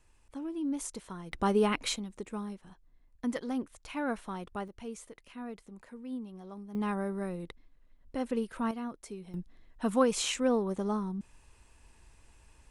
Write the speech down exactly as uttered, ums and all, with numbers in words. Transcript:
Thoroughly mystified by the action of the driver, and at length terrified by the pace that carried them careening along the narrow road, Beverly cried out to him, her voice shrill with alarm.